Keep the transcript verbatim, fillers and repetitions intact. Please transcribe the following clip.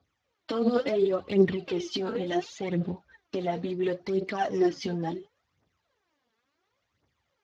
Todo ello enriqueció el acervo de la Biblioteca Nacional.